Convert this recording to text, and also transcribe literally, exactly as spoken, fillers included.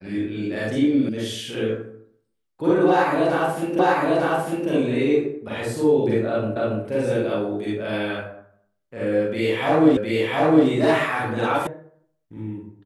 ال- القديم مش كل بقى حاجات، عارف انت بقى حاجات عارف انت اللي ايه، بحسه بيبقى مبتذل او بيبقى آه، بيحاول بيحاول يضحك بالعافيه.